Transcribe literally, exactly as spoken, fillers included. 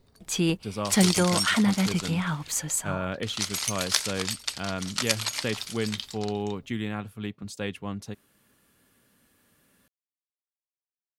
같이 저희도 하나가 되게 하옵소서. Uh, issues with tires. So um, yeah, stage win for Julian Alaphilippe on stage one. Take